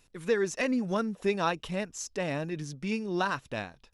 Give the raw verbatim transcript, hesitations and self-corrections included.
If there is any one thing I can't stand, it is being laughed at.